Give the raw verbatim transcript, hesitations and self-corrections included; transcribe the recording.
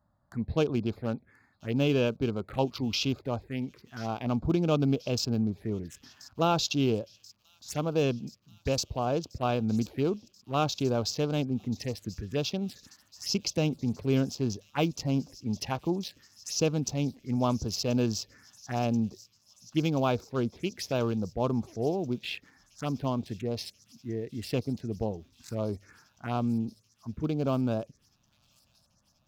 completely different. They need a bit of a cultural shift, I think, uh, and I'm putting it on the Essendon midfielders. Last year, some of their best players play in the midfield. Last year, they were seventeenth in contested possessions, sixteenth in clearances, eighteenth in tackles, seventeenth in one percenters, and giving away free kicks, they were in the bottom four, which sometimes suggests you're, you're second to the ball. So um, I'm putting it on the